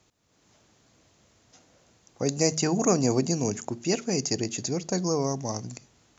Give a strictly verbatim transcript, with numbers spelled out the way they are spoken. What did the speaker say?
поднятие уровня в одиночку первая четвертая глава манги